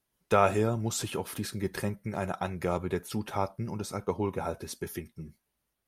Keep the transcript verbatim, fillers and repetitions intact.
Daher muss sich auf diesen Getränken eine Angabe der Zutaten und des Alkoholgehaltes befinden.